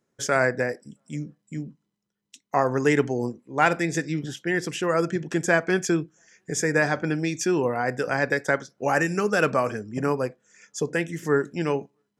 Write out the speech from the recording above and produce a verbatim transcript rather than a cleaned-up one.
side that you you are relatable. A lot of things that you've experienced, I'm sure other people can tap into and say that happened to me too, or I, I had that type of, or I didn't know that about him, you know, like, so thank you for, you know,